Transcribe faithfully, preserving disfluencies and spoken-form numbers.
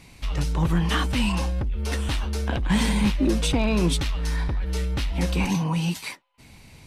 Step over nothing. You've changed. You're getting weak.